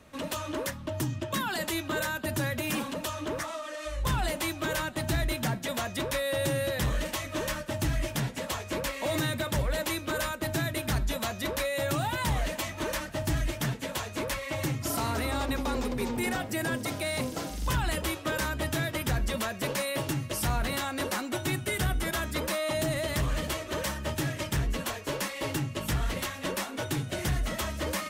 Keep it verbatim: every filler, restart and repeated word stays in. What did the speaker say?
भोले दी बरात चढ़ी, भोले दी बरात चढ़ी गज वज के, ओ मैं क्या भोले दी बरात चढ़ी गज वज के। सारिया ने भंग पीती रज रज के, भोले दी बरात चढ़ी गज वज के, सारिया ने भंग पीती रज रज के।